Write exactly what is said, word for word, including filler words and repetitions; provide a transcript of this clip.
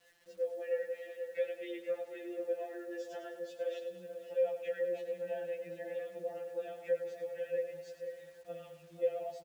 So we're going to be roughly a little bit harder this time, especially in the playoff jerseys. I think is there going to be one playoff jerseys? Um, we also